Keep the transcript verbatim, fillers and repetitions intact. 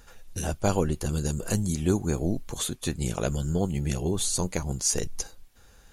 La parole est à Madame Annie Le Houerou, pour soutenir l'amendement numéro cent quarante-sept.